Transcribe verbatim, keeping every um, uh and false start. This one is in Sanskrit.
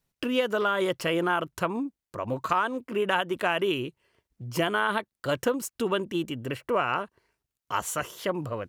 राष्ट्रियदलाय चयनार्थं प्रमुखान् क्रीडाधिकारी जनाः कथं स्तुवन्तीति दृष्ट्वा असह्यं भवति।